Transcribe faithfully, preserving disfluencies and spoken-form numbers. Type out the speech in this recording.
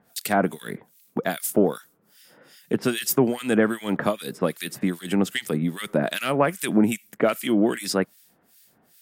category at four. It's a, it's the one that everyone covets. Like, it's the original screenplay. You wrote that. And I liked it when he got the award. He's like,